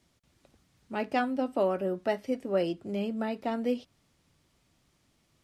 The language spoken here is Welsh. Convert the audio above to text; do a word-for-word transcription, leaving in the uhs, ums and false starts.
Mae ganddo fo rywbeth i ddweud neu mae ganddi hi?